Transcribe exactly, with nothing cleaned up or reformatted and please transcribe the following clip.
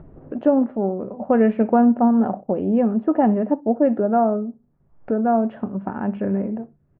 政府或者是官方的回应，就感觉他不会得到得到惩罚之类的。